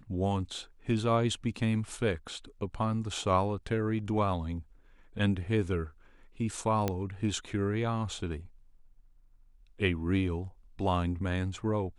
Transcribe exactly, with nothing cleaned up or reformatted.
Once his eyes became fixed upon the solitary dwelling, and hither he followed his curiosity. A real blind man's rope.